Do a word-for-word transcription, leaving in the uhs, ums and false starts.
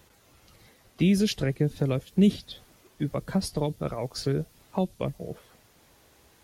Diese Strecke verläuft nicht über Castrop-Rauxel Hbf.